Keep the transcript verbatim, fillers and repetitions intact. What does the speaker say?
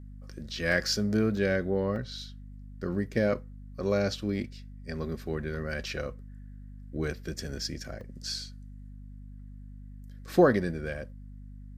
the Jacksonville Jaguars, the recap of last week, and looking forward to the matchup with the Tennessee Titans. Before I get into that,